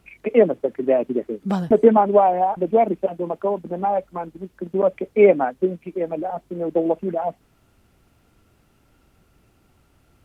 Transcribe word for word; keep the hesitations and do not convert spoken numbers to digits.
کە ئێمە سەرکردایەتی دەکەین پێمان وایە لە دوای ڕیفراندۆمەکەەوە بنەمایەکمان دروست کردووە کە ئێمە دەنگی ئێمە لە ئاستی نێودەوڵەتی و لە ئاستی